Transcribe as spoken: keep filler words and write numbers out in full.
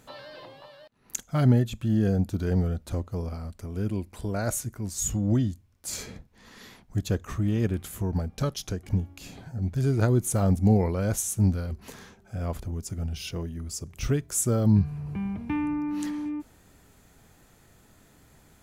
I'm H B, and today I'm going to talk about a little classical suite which I created for my touch technique. And this is how it sounds more or less, and uh, afterwards I'm going to show you some tricks. Um,